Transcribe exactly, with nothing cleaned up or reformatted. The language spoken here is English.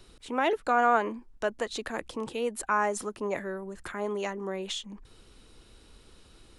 She might have gone on, but that she caught Kincaid's eyes looking at her with kindly admiration.